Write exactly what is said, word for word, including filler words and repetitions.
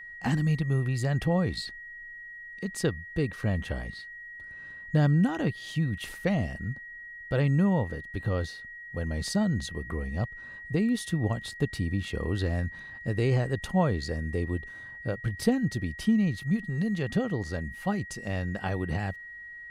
animated movies and toys. It's a big franchise. Now, I'm not a huge fan, but I know of it because when my sons were growing up, they used to watch the T V shows and they had the toys and they would uh, pretend to be Teenage Mutant Ninja Turtles and fight, and I would have